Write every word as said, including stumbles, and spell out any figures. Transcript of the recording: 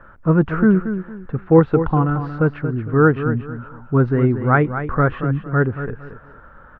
Of a truth, to force upon us such a reversion was a right Prussian artifice.